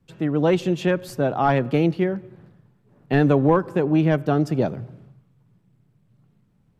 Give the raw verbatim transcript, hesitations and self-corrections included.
the relationships that I have gained here, and the work that we have done together.